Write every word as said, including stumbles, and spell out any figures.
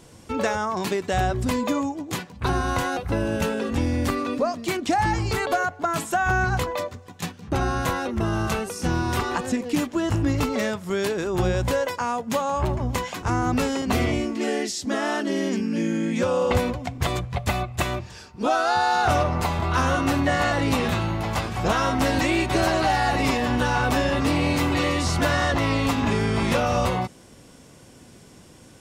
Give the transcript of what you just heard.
Down Fifth Avenue, Avenue. Walking Katie by my side, by my side. I take it with me everywhere that I walk. I'm an Englishman in New York. Whoa, I'm an alien, I'm a legal alien, I'm an Englishman in New York.